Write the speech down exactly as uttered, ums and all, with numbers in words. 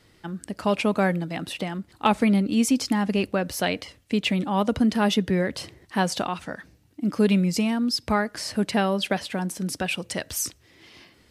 the Cultural Garden of Amsterdam, offering an easy-to-navigate website featuring all the Plantage Buurt has to offer, including museums, parks, hotels, restaurants, and special tips.